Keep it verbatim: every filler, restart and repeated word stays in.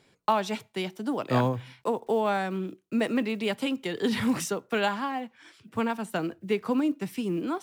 Ja, jätte, jättedåliga. Ja. Och, och, men, men det är det jag tänker i det också. På, det här, på den här festen, det kommer inte finnas